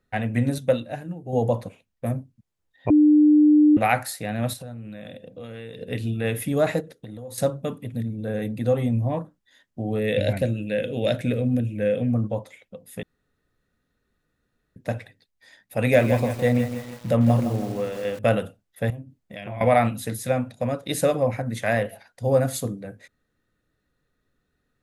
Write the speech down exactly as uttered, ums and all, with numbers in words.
يعني بالنسبة لأهله هو بطل، فاهم؟ بالعكس يعني مثلا آه، ال- في واحد اللي هو سبب إن الجدار ينهار، تمام. وأكل وأكل أم ال- أم البطل في اتاكلت. فرجع البطل تاني، دمر له آه، بلده، فاهم؟ يعني هو اه. عبارة عن سلسلة انتقامات، إيه سببها محدش عارف، حتى هو نفسه